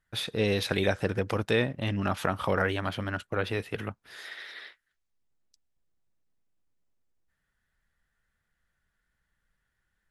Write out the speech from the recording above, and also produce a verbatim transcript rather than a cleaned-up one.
eh, salir a hacer deporte en una franja horaria más o menos, por así decirlo.